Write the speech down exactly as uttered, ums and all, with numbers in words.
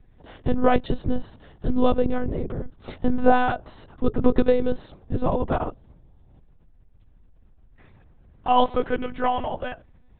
and righteousness and loving our neighbor. And that's what the book of Amos is all about. I also couldn't have drawn all that.